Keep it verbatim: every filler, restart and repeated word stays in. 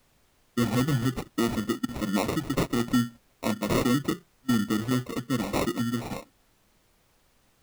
We hebben het over de informatieverstrekking aan patiënten die een dergelijke operatie ondergaan.